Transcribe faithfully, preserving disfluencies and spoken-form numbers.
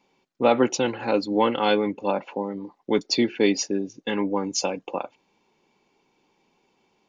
Laverton has one island platform with two faces and one side platform.